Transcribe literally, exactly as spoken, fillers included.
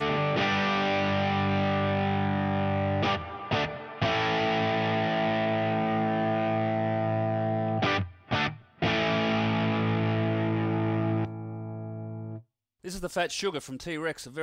This is the Fat Sugar from T-Rex, a very